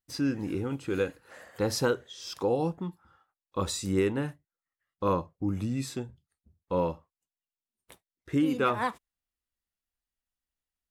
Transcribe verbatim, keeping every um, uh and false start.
tiden i Eventyrland, der sad Skorpen og Sienna og Ulisse og Peter